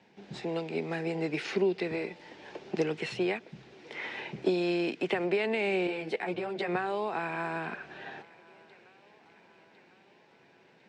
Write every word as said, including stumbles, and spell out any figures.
sino que más bien de disfrute de, de lo que hacía. Y, y también eh, haría un llamado a